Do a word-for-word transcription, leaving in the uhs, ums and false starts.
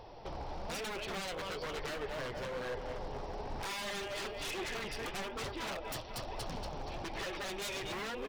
I know what you're on with those other garbage bags over there. I increased my budget because I needed room